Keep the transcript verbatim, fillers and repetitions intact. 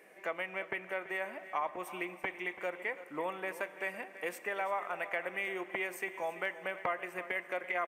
Comment में pin कर दिया है, आप उस लिंक पे क्लिक करके लोन ले सकते हैं। इसके अलावा अनअकैडमी यूपीएससी कॉम्बैट में पार्टिसिपेट करके आप